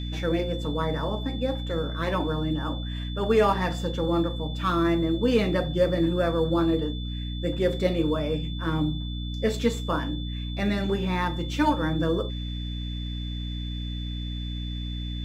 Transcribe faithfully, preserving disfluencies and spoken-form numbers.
Sure, maybe it's a white elephant gift, or I don't really know. But we all have such a wonderful time, and we end up giving whoever wanted it, the gift anyway. Um, it's just fun. And then we have the children, the